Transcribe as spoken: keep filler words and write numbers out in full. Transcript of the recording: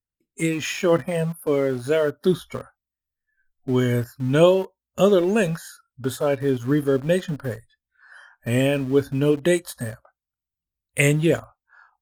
is shorthand for Zarathustra, with no other links beside his Reverb Nation page, and with no date stamp. And yeah,